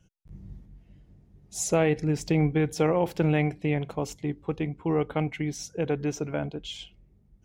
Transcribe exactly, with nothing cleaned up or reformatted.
Site listing bids are often lengthy and costly, putting poorer countries at a disadvantage.